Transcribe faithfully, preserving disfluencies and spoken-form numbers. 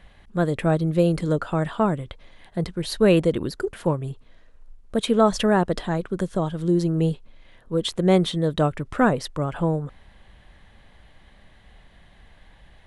Mother tried in vain to look hard-hearted, and to persuade that it was good for me, but she lost her appetite with the thought of losing me, which the mention of Doctor Price brought home.